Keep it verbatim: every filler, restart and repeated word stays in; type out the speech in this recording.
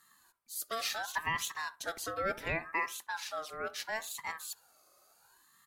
Species vast optics and repair are species ruthless and